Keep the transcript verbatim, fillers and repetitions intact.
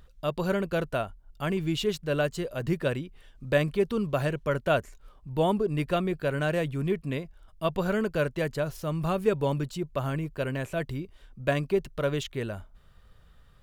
अपहरणकर्ता आणि विशेष दलाचे अधिकारी बँकेतून बाहेर पडताच बॉम्ब निकामी करणाऱ्या युनिटने अपहरणकर्त्याच्या संभाव्य बॉम्बची पाहणी करण्यासाठी बँकेत प्रवेश केला.